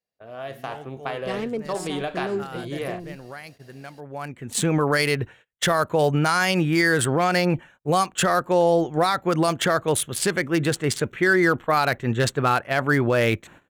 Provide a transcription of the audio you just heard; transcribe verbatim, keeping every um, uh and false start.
เออ ไอ้สัตว์ มึงไปเลย โชคดีแล้วกัน ไอ้เหี้ย been ranked the number one consumer rated charcoal nine years running. Lump charcoal, Rockwood lump charcoal specifically, just a superior product in just about every way.